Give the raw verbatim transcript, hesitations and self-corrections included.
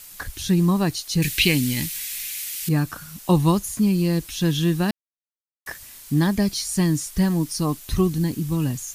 przyjmować cierpienie, jak owocnie je przeżywać, jak nadać sens temu, co trudne i bolesne.